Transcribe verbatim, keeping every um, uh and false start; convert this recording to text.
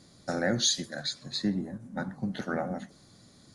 Selèucides de Síria van controlar la regió.